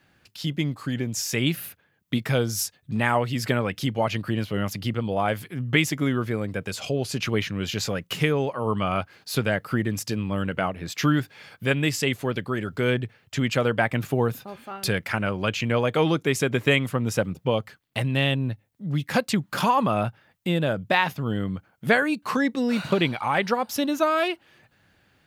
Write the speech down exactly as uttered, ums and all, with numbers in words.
keeping Credence safe because now he's going to like keep watching Credence, but he wants to keep him alive. Basically revealing that this whole situation was just to like kill Irma so that Credence didn't learn about his truth. Then they say for the greater good to each other back and forth oh, to kind of let you know like, oh, look, they said the thing from the seventh book. And then we cut to Kama in a bathroom, very creepily putting eye drops in his eye.